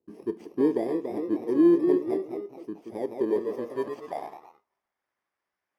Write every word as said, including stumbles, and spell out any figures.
Ich bezweifle, dass sie engen Kontakt zu zeitgenössischen Kunst war.